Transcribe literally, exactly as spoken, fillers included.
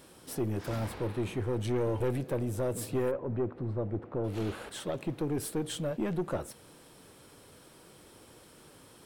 Transport, jeśli chodzi o rewitalizację obiektów zabytkowych, szlaki turystyczne i edukację.